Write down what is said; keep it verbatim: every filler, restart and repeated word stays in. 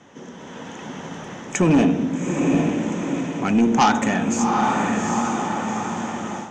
Tune in. My new podcast.